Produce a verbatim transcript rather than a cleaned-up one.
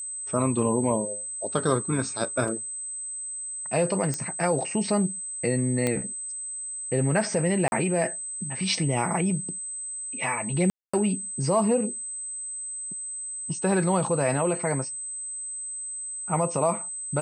فعلا دوناروما اعتقد هيكون يستحقها. ايوه طبعا يستحقها، وخصوصا ان المنافسه بين اللعيبه مفيش لعيب يعني جامد قوي ظاهر يستاهل ان هو ياخدها. يعني اقول لك حاجه مثلا، محمد صلاح